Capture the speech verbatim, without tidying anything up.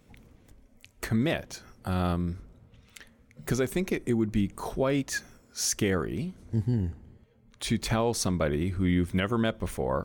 commit, um, because I think it, it would be quite scary mm-hmm. to tell somebody who you've never met before,